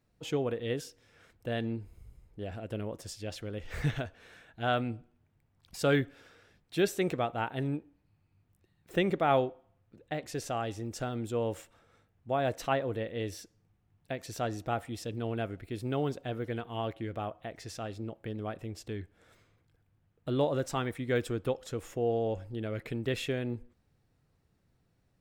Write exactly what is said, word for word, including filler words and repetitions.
not sure what it is, then yeah, I don't know what to suggest really. um, so just think about that and think about exercise in terms of why I titled it is exercise is bad for you, said no one ever, because no one's ever going to argue about exercise not being the right thing to do. A lot of the time, if you go to a doctor for, you know, a condition,